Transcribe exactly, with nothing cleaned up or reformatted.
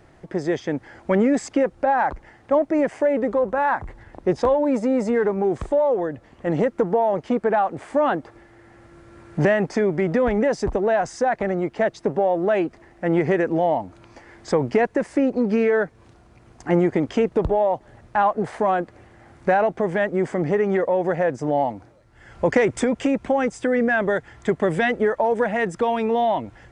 position. When you skip back, don't be afraid to go back. It's always easier to move forward and hit the ball and keep it out in front than to be doing this at the last second and you catch the ball late and you hit it long. So get the feet in gear and you can keep the ball out in front. That'll prevent you from hitting your overheads long. Okay, two key points to remember to prevent your overheads going long.